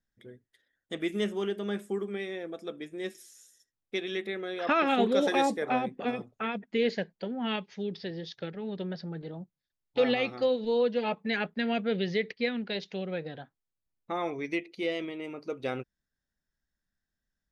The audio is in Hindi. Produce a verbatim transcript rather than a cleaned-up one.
राइट। बिजनेस बोले तो मैं फूड में, मतलब बिजनेस के रिलेटेड मैं हाँ आपको हाँ फूड का वो सजेस्ट आप कर रहा है। आप हाँ आप आप दे सकता हूँ, आप फूड सजेस्ट कर रहे हो वो तो मैं समझ रहा हूँ। तो हाँ हाँ लाइक हाँ वो जो आपने आपने वहां पे विजिट किया उनका स्टोर वगैरह? हाँ विजिट किया है मैंने, मतलब जान